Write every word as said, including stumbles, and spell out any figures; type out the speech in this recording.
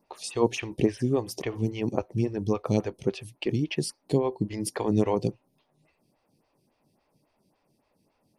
к всеобщим призывам с требованием отмены блокады против героического кубинского народа.